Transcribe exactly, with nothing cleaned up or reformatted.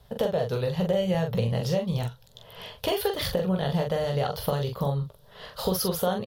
تبادل الهدايا بين الجميع. كيف تختارون الهدايا لأطفالكم، خصوصا